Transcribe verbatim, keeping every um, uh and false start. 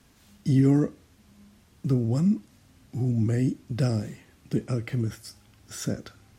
"You're the one who may die," the alchemist said.